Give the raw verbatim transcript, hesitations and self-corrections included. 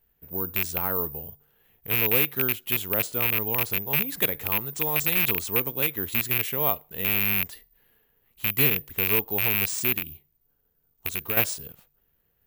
were desirable. And the Lakers just rested on their laurels saying, well, he's going to come. It's Los Angeles. We're the Lakers. He's going to show up. And he didn't because Oklahoma City was aggressive.